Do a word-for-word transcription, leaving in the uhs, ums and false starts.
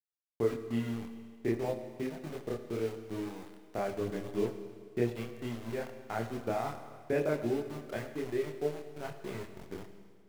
Porque teve uma oficina que a professora do estádio organizou, que a gente ia ajudar pedagogos a entenderem como ensinar ciência.